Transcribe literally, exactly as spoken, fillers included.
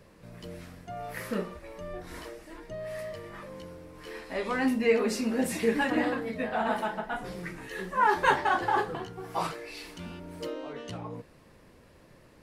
에버랜드에 오신 것을 환영합니다.